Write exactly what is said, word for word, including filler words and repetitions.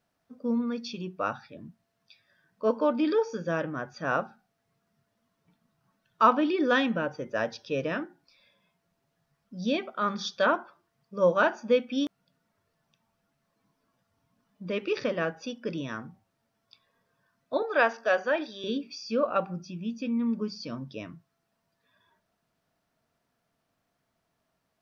Կումնը չիրիպախի։ Կոկորդիլոսը զարմացավ, ավելի լայն բացեց աչքերը և անշտապ լողաց դեպի դեպի խելացի Կրիան։ Он рассказал ей все об удивительном гусенке.